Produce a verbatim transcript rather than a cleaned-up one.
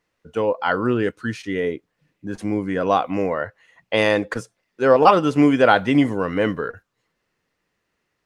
adult, I really appreciate this movie a lot more. And because there are a lot of this movie that I didn't even remember.